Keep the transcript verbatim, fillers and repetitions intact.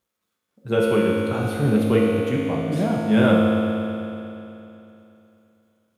That's why you have the that's right, that's why you have the jukebox. Yeah. Yeah.